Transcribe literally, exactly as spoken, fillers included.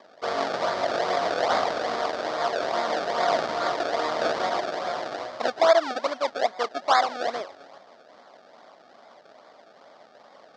ప్రచారం మొదలుపెట్టిన ప్రతి ఫారంలోనే